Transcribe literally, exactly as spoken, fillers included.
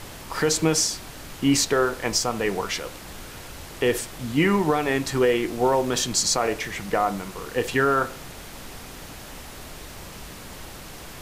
Christmas, Easter, and Sunday worship. If you run into a World Mission Society Church of God member, if you're